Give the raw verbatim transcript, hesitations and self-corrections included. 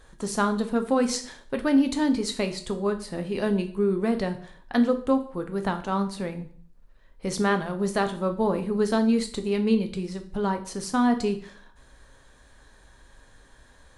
at the sound of her voice, but when he turned his face towards her he only grew redder and looked awkward without answering. His manner was that of a boy who was unused to the amenities of polite society,